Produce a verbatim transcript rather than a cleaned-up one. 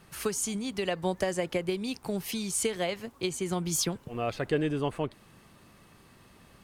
Fossini de la Bontaz Academy confie ses rêves et ses ambitions. On a chaque année des enfants qui